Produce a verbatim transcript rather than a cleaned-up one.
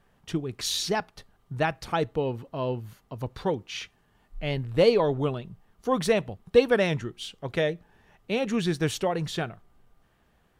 to accept that type of, of, of approach, and they are willing. For example, David Andrews, okay? Andrews is their starting center.